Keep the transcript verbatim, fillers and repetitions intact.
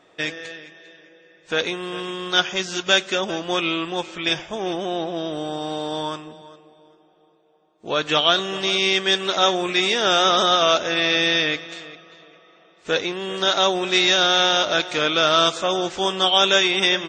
فإن حزبك هم المفلحون واجعلني من أوليائك فإن أولياءك لا خوف عليهم